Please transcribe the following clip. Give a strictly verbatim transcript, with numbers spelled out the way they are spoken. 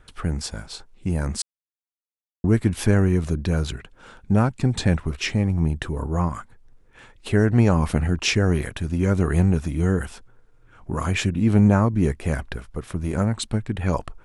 Princess, he answered. Wicked fairy of the desert, not content with chaining me to a rock, carried me off in her chariot to the other end of the earth, where I should even now be a captive but for the unexpected help